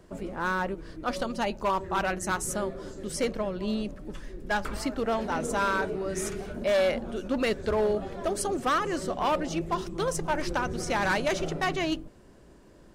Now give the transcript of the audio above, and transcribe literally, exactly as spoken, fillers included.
Viário. Nós estamos aí com a paralisação do Centro Olímpico, da, do Cinturão das Águas, é, do, do metrô. Então são várias obras de importância para o estado do Ceará e a gente pede aí